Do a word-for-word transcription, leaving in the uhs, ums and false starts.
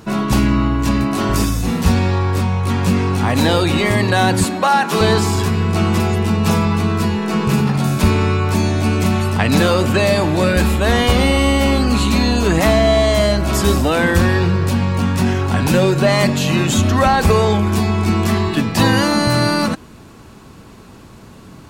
I know you're not spotless. I know there were things you had to learn. I know that you struggle to do